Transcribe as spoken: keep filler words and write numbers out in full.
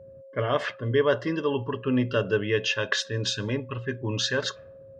Kraft també va tindre l'oportunitat de viatjar extensament per fer concerts